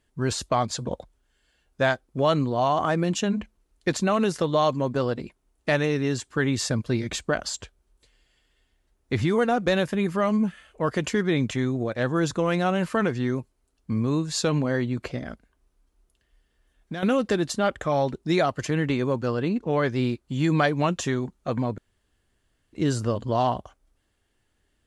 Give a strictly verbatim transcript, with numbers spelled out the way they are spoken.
responsible. That one law I mentioned, it's known as the law of mobility, and it is pretty simply expressed. If you are not benefiting from or contributing to whatever is going on in front of you, move somewhere you can. Now note that it's not called the opportunity of mobility or the you might want to of mobility. It is the law.